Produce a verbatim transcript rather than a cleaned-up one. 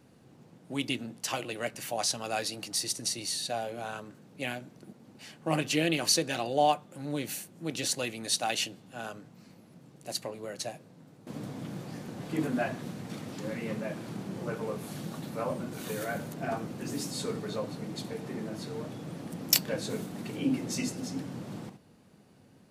we didn't totally rectify some of those inconsistencies. So, um, you know, we're on a journey. I've said that a lot, and we've, we're just leaving the station. Um, that's probably where it's at. Given that journey and that level of development that they're at, um, is this the sort of results we expected in that sort of, that sort of inconsistency?